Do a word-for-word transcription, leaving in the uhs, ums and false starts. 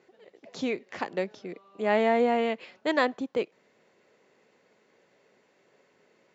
cute cut the cute ya ya ya ya then the auntie take